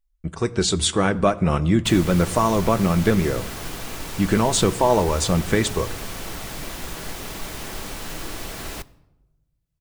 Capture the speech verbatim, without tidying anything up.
Click the subscribe button on YouTube and the follow button on Vimeo. You can also follow us on Facebook.